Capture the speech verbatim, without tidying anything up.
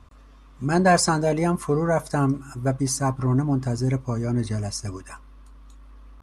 من در صندلیم فرو رفتم و بیصبرانه منتظر پایان جلسه بودم.